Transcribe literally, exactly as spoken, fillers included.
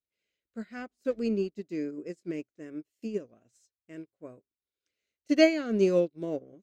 Perhaps what we need to do is make them feel us, end quote. Today on The Old Mole,